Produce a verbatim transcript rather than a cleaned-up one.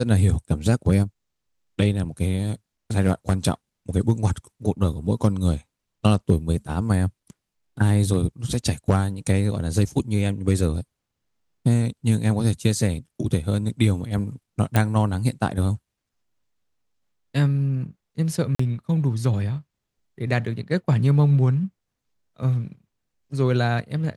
rất là hiểu cảm giác của em. Đây là một cái giai đoạn quan trọng, một cái bước ngoặt của cuộc đời của mỗi con người. Đó là tuổi mười tám mà em. Ai rồi nó sẽ trải qua những cái gọi là giây phút như em như bây giờ ấy. Thế nhưng em có thể chia sẻ cụ thể hơn những điều mà em nó đang lo lắng hiện tại được không? Em em sợ mình không đủ giỏi á để đạt được những kết quả như mong muốn. Ờ, rồi là em lại